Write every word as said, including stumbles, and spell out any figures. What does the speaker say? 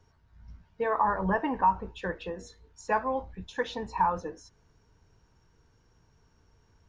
There are eleven Gothic churches, several patricians' houses.